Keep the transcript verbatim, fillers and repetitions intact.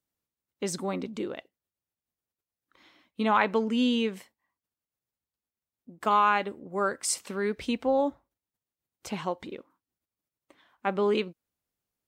is going to do it. You know, I believe God works through people to help you. I believe